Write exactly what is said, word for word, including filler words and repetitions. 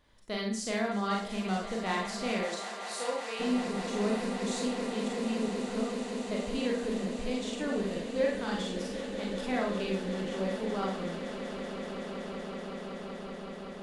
Then Sarah Maud came up the back stairs, so radiant with joy from her secret interview with the cook that Peter could have pinched her with a clear conscience, and Carol gave her a joyful welcome.